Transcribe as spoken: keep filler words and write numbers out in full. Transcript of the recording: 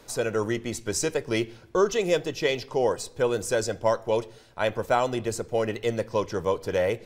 Senator Riepe specifically, urging him to change course. Pillen says in part, quote, "I am profoundly disappointed in the cloture vote today.